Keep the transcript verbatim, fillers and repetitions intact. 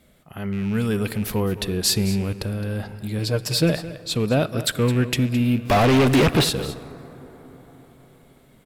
I'm really looking forward to seeing what uh, you guys have to say. So with that, let's go over to the body of the episode.